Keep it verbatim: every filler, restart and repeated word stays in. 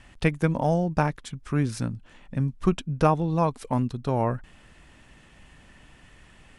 take them all back to prison, and put double locks on the door.